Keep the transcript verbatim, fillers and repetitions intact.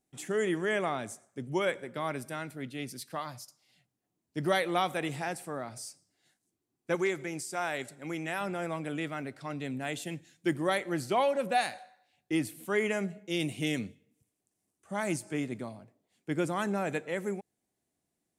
truly realize the work that God has done through Jesus Christ, the great love that he has for us, that we have been saved and we now no longer live under condemnation. The great result of that is freedom in him. Praise be to God, because I know that everyone